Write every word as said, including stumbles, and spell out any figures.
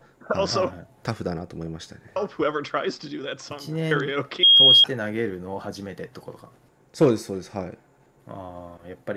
Alsoタフだなと思いましたね。Whoever tries to do that song karaoke 通して投げるのを初めてってことか。そうですそうです、はい。ああ、やっぱり